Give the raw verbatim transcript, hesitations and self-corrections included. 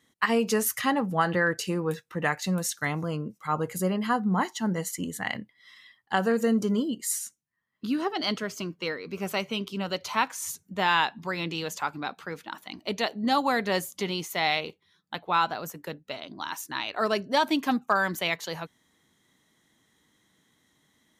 I just kind of wonder too, with production was scrambling probably because they didn't have much on this season other than Denise. You have an interesting theory because I think, you know, the text that Brandy was talking about proved nothing. It do- nowhere does Denise say like, wow, that was a good bang last night, or like nothing confirms they actually hooked.